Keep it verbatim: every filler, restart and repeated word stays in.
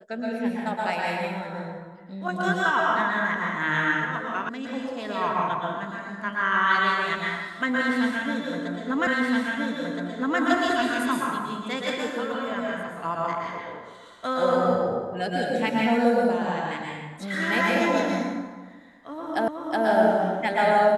ก็มีครั้งต่อไปแน่นอนอืมอ้วนก็ตอบนั่นแหละนะบอกว่าไม่โอเคหรอกแบบมันอันตรายอะไรอย่างเงี้ยมันมีครั้งหนึ่งเหมือนกันแล้วมันมีครั้งหนึ่งเหมือนกันแล้วมันก็มีครั้งที่สองจริงๆเจ๊ก็คือเข้าโรงพยาบาลสองรอบแล้วเอโอ้อแล้วถึงขั้นเข้าโรงพยาบาลนะอืมใช่ไม่เป็นเออเออเออแต่เรา